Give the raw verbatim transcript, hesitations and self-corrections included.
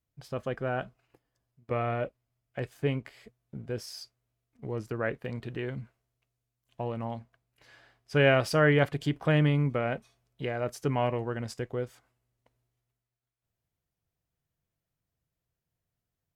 stuff like that. But I think this was the right thing to do, all in all. So yeah, sorry you have to keep claiming, but yeah, that's the model we're going to stick with.